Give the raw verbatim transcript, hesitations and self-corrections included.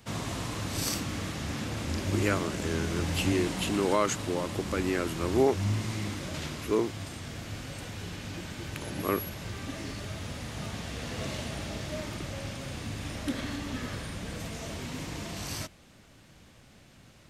Regarde, un petit, un petit orage pour accompagner Aznavour. Normal.